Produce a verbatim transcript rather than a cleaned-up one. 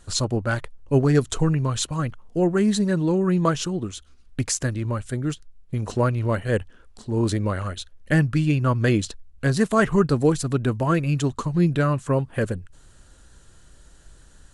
a supple back, a way of turning my spine, or raising and lowering my shoulders, extending my fingers, inclining my head, closing my eyes, and being amazed, as if I'd heard the voice of a divine angel coming down from heaven.